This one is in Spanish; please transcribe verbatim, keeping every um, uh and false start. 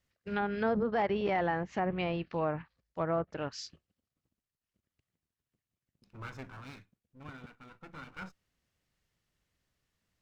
No, no dudaría lanzarme ahí por, por otros. Básicamente. Bueno, la, con respecto a la casa.